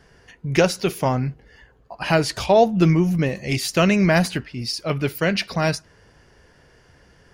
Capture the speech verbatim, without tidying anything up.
Gustafson has called the movement a stunning masterpiece of the French classical